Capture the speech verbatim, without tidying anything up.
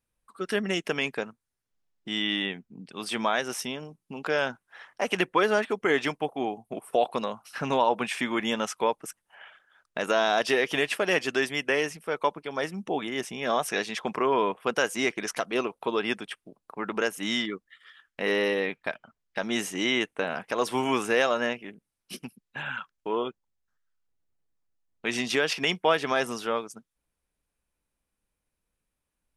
Porque eu terminei também, cara. E os demais, assim, nunca. É que depois eu acho que eu perdi um pouco o foco no, no álbum de figurinha nas Copas. Mas a, a de, é que nem eu te falei, a de dois mil e dez assim, foi a Copa que eu mais me empolguei, assim. Nossa, a gente comprou fantasia, aqueles cabelos coloridos, tipo, cor do Brasil, é, ca- camiseta, aquelas vuvuzela, né? Que, pô, hoje em dia eu acho que nem pode mais nos jogos, né?